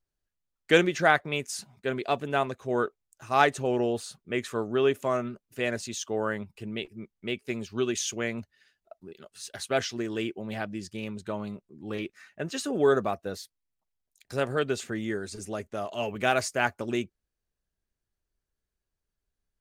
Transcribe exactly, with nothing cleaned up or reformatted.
Going to be track meets, going to be up and down the court, high totals, makes for really fun fantasy scoring, can make make things really swing, you know, especially late when we have these games going late. And just a word about this, because I've heard this for years, is like the, oh, we got to stack the league